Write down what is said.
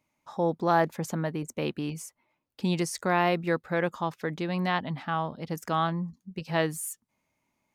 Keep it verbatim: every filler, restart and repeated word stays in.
whole blood for some of these babies. Can you describe your protocol for doing that and how it has gone? Because